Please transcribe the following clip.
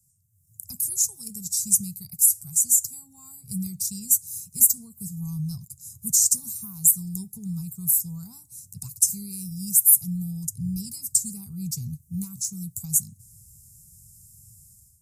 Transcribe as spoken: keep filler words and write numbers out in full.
A crucial way that a cheesemaker expresses terroir in their cheese is to work with raw milk, which still has the local microflora, the bacteria, yeasts, and mold native to that region naturally present.